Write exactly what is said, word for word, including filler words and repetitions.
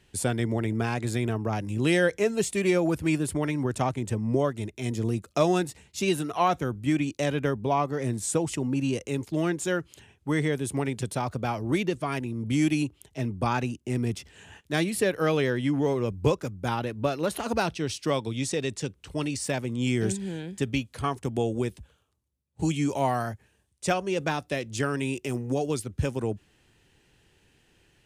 Sunday Morning Magazine. I'm Rodney Lear. In the studio with me this morning, we're talking to Morgan Angelique Owens. She is an author, beauty editor, blogger, and social media influencer. We're here this morning to talk about redefining beauty and body image. Now, you said earlier you wrote a book about it, but let's talk about your struggle. You said it took twenty-seven years mm-hmm. to be comfortable with who you are. Tell me about that journey and what was the pivotal